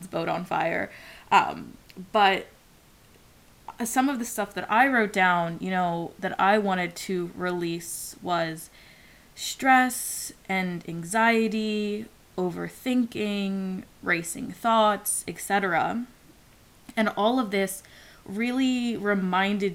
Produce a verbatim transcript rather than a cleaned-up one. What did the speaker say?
boat on fire. Um, but some of the stuff that I wrote down, you know, that I wanted to release was stress and anxiety, overthinking, racing thoughts, et cetera. And all of this really reminded